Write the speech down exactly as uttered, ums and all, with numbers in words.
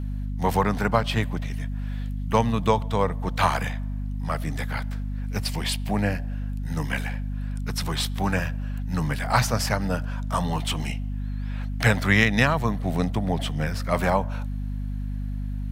Mă vor întreba ce e cu tine. Domnul doctor cu tare m-a vindecat. Îți voi spune numele. Îți voi spune numele. Asta înseamnă a mulțumi. Pentru ei, neavând cuvântul mulțumesc, aveau